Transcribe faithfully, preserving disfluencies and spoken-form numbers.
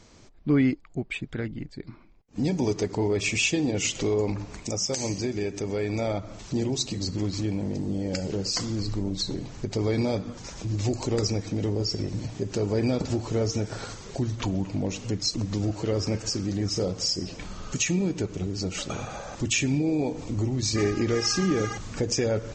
но и общей трагедии. Не было такого ощущения, что на самом деле это война не русских с грузинами, не России с Грузией. Это война двух разных мировоззрений. Это война двух разных культур, может быть, двух разных цивилизаций. Почему это произошло? Почему Грузия и Россия, хотя